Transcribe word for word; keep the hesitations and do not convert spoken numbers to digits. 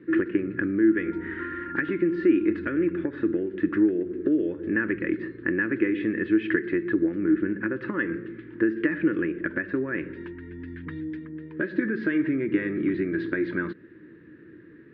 clicking and moving. As you can see, it's only possible to draw or navigate, and navigation is restricted to one movement at a time. There's definitely a better way. Let's do the same thing again using the space mouse.